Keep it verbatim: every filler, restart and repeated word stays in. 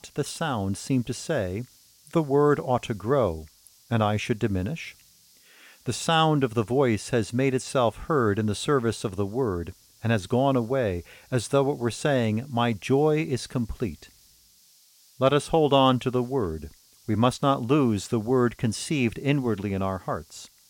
the sound seemed to say, the word ought to grow, and I should diminish? The sound of the voice has made itself heard in the service of the word, and has gone away, as though it were saying, my joy is complete. Let us hold on to the word. We must not lose the word conceived inwardly in our hearts.